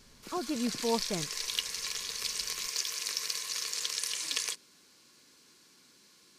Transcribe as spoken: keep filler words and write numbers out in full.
I'll give you four cents.